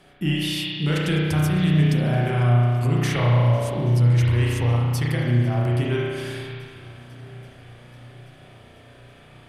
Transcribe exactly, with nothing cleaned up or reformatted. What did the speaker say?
Ich möchte tatsächlich mit einer Rückschau auf unser Gespräch vor circa einem Jahr beginnen.